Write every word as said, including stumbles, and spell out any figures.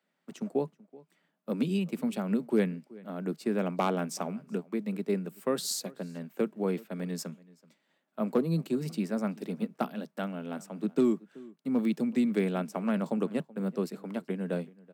ở Trung Quốc. Ở Mỹ thì phong trào nữ quyền uh, được chia ra làm ba làn sóng, được biết đến cái tên The First, Second and Third Wave Feminism. Um, có những nghiên cứu thì chỉ ra rằng thời điểm hiện tại là đang là làn sóng thứ tư, nhưng mà vì thông tin về làn sóng này nó không đồng nhất nên là tôi sẽ không nhắc đến ở đây.